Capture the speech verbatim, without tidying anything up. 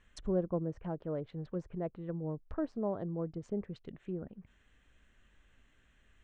political miscalculations was connected to more personal and more disinterested feeling.